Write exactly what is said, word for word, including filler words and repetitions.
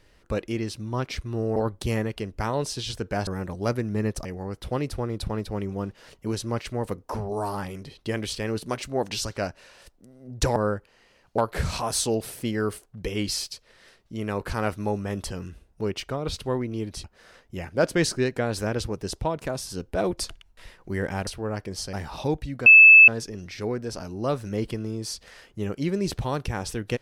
but it is much more organic and balanced. Is just the best. Around eleven minutes, where with twenty twenty and twenty twenty-one, it was much more of a grind. Do you understand? It was much more of just like a dark or hustle, fear-based, you know, kind of momentum, which got us to where we needed to. Yeah, that's basically it, guys. That is what this podcast is about. We are at where I can say, I hope you guys enjoyed this. I love making these. You know, even these podcasts, they're getting